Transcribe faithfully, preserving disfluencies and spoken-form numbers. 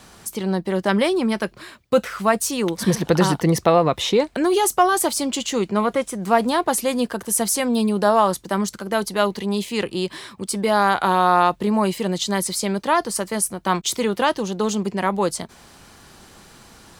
экстренное переутомление меня так подхватил. В смысле, подожди, а, ты не спала вообще? Ну, я спала совсем чуть-чуть, но вот эти два дня последних как-то совсем мне не удавалось, потому что когда у тебя утренний эфир, и у тебя а, прямой эфир начинается в семь утра, то, соответственно, там в четыре утра ты уже должен быть на работе.